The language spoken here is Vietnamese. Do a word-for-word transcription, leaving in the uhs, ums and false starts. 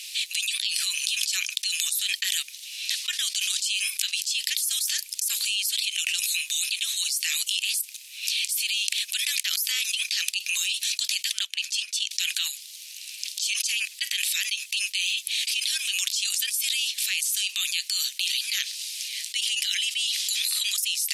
vì những ảnh hưởng nghiêm trọng từ mùa xuân Ả Rập, bắt đầu từ nội chiến và bị chia cắt sâu sắc sau khi xuất hiện lực lượng khủng bố nhà nước Hồi giáo i ét. Syria vẫn đang tạo ra những thảm kịch mới có thể tác động đến chính trị toàn cầu. Chiến tranh đã tàn phá nền kinh tế, khiến hơn mười một triệu dân Syria phải rời bỏ nhà cửa đi lánh nạn. Tình hình ở Libya cũng không có gì